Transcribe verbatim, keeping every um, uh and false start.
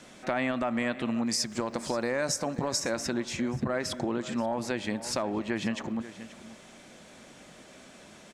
Está em andamento no município de Alta Floresta um processo seletivo para a escolha de novos agentes de saúde e agentes comunitários.